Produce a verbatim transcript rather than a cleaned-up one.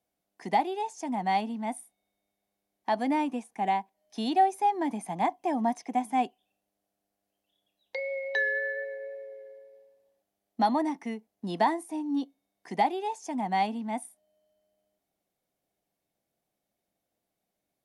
下り列車が参ります。危ないですから黄色い線まで下がってお待ちください。まもなくにばん線に下り列車が参ります。